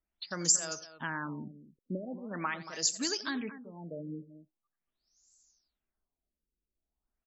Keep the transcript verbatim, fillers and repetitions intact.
in terms of um, managing your mindset is really understanding